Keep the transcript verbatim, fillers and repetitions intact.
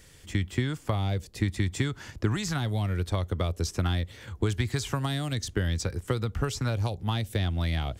two two five two two two. The reason I wanted to talk about this tonight was because from my own experience, for the person that helped my family out,